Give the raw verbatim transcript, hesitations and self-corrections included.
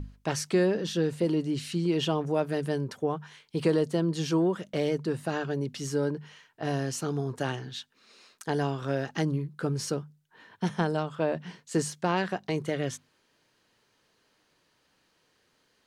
parce que je fais le défi J'envoie vingt vingt-trois et que le thème du jour est de faire un épisode euh, sans montage. Alors, euh, à nu, comme ça. Alors, euh, c'est super intéressant.